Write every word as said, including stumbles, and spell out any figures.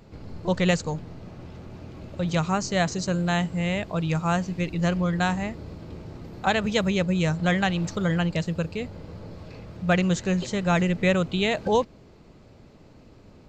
Okay let's go. और यहाँ से ऐसे चलना है और यहाँ से फिर इधर मुड़ना है। अरे भैया भैया भैया लड़ना नहीं, मुझको लड़ना नहीं। कैसे करके बड़ी मुश्किल से गाड़ी रिपेयर होती है। ओ